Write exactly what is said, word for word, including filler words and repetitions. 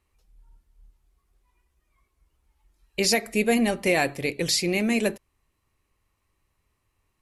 És activa en el teatre, el cinema i la televisió.